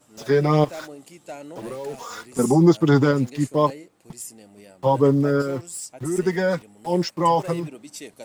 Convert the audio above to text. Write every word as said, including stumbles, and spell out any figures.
Trainer, aber auch der Bundespräsident Kipa haben äh, würdige Ansprachen